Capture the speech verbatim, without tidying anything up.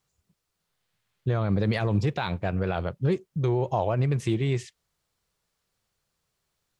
เรียกว่าไงมันจะมีอารมณ์ที่ต่างกันเวลาแบบเฮ้ยดูออกว่านี่เป็นซีรีส์